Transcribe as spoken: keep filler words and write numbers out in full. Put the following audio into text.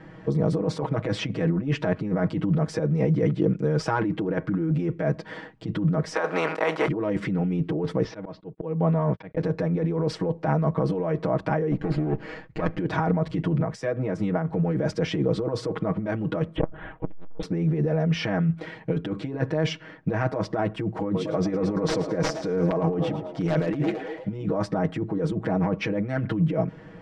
Az oroszoknak ez sikerül is, tehát nyilván ki tudnak szedni egy-egy szállító repülőgépet, ki tudnak szedni egy-egy olajfinomítót, vagy Szevasztopolban a Fekete-tengeri orosz flottának az olajtartályai közül kettőt-hármat ki tudnak szedni, ez nyilván komoly veszteség az oroszoknak, bemutatja, hogy az légvédelem sem tökéletes, de hát azt látjuk, hogy azért az oroszok ezt valahogy kiheverik, míg azt látjuk, hogy az ukrán hadsereg nem tudja